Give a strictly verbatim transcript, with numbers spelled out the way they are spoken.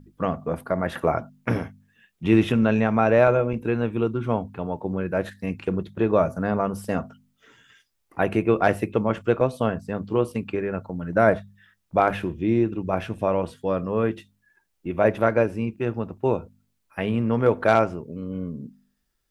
Pronto, vai ficar mais claro. Dirigindo na linha amarela, eu entrei na Vila do João, que é uma comunidade que tem aqui, que é muito perigosa, né? Lá no centro. Aí, que que eu, aí você tem que tomar as precauções. Você entrou sem querer na comunidade, baixa o vidro, baixa o farol se for à noite, e vai devagarzinho e pergunta, pô, aí no meu caso, um,